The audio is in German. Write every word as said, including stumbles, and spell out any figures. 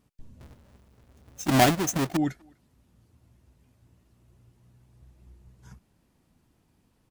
Sie meint es nur gut.